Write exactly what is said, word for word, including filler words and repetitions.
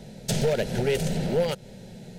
What a great one.